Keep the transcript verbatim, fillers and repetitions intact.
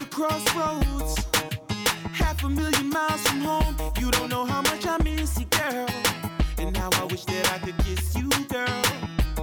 Crossroads, half a million miles from home. You don't know how much I miss you, girl. And how I wish that I could kiss you, girl.